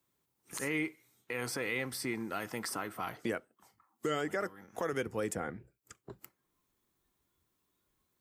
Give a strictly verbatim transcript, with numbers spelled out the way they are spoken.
A, I say A M C and I think Sci-Fi. Yep. Well, you got a, quite a bit of playtime.